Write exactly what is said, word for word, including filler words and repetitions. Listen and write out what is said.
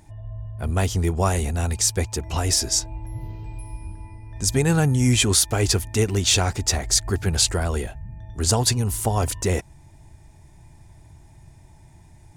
and making their way in unexpected places. There's been an unusual spate of deadly shark attacks gripping Australia, resulting in five deaths.